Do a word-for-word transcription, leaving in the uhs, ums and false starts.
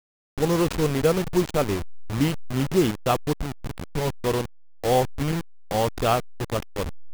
পনেরোশো নিরানব্বই সালে লিড নিজেই কাব্যটির সংস্করণ অ তিন অ চার প্রকাশ করেন।